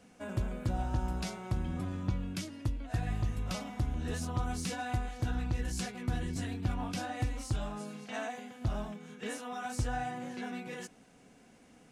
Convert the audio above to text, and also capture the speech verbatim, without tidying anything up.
Listen what I say, let me get a second, meditate, come on, baby. So, hey, oh, listen what I say, let me get a